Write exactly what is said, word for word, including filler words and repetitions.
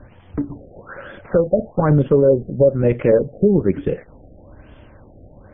So that's why, more or less, what make uh, tools exist.